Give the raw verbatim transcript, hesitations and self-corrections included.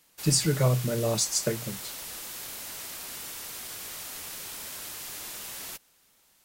Disregard my last statement.